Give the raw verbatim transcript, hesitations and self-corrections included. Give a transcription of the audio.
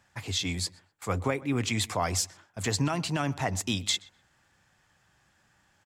Pack issues for a greatly reduced price of just ninety-nine pence each.